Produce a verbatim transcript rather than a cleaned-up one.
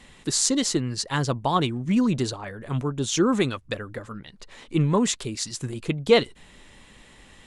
The citizens as a body really desired and were deserving of better government. In most cases, they could get it.